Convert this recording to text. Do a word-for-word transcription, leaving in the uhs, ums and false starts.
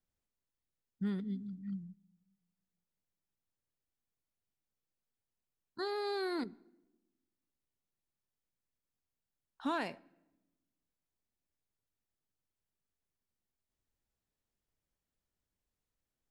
うんうんうんうん。うーん。はい。